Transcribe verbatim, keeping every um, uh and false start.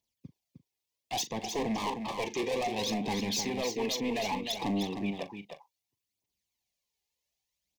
Es pot formar a partir de la desintegració d'alguns minerals, com l'albita.